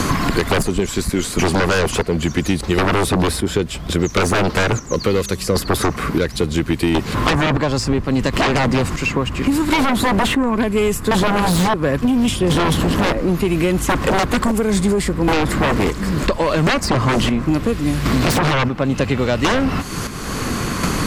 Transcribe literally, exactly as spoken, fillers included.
Jak na co dzień wszyscy już rozmawiają z czatem G P T, nie wyobrażam sobie słyszeć, żeby prezenter odpowiadał w taki sam sposób jak czat G P T. A wyobraża sobie pani takie radio w przyszłości? Nie wyobrażam sobie, siłą radia jest to, że jest żywe. Nie myślę, że sztuczna inteligencja ma taką wrażliwość, jaką ma człowiek. To o emocje chodzi? No pewnie. A słuchałaby pani takiego radia?